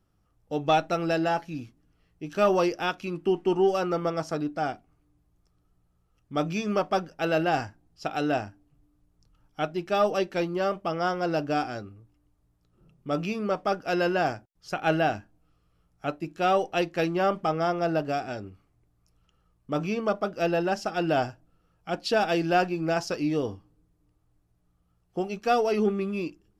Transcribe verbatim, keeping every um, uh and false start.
O batang lalaki, ikaw ay aking tuturuan ng mga salita. Maging mapag-alala sa ala, at ikaw ay kanyang pangangalagaan. Maging mapag-alala sa ala, at ikaw ay kanyang pangangalagaan. Maging mapag-alala sa ala, at siya ay laging nasa iyo. Kung ikaw ay humingi